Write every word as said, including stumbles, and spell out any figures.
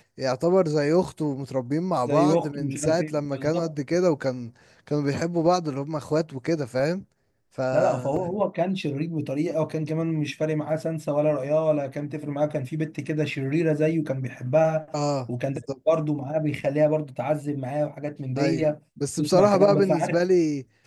يعتبر زي اخته ومتربيين مع زي بعض اخته من مش عارف ساعة ايه لما كانوا بالظبط. قد كده، وكان كانوا بيحبوا بعض اللي هم اخوات وكده، فاهم؟ ف لا لا، فهو هو كان شرير بطريقه، وكان كمان مش فارق معاه سانسا ولا رأيها ولا كان تفرق معاه. كان في بنت كده شريره زيه وكان بيحبها، اه وكان دايما بالظبط. برضه معاه بيخليها برضه تعذب معاه وحاجات من ايوه، دي. بس ويسمع بصراحة بقى كلام، بس بالنسبة عارف. لي